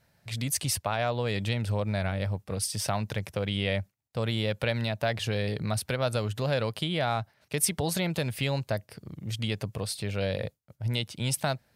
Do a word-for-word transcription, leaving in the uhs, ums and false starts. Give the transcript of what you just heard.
vždycky spájalo, je James Horner a jeho proste soundtrack, ktorý je, ktorý je pre mňa tak, že ma sprevádza už dlhé roky a keď si pozriem ten film, tak vždy je to proste, že hneď instant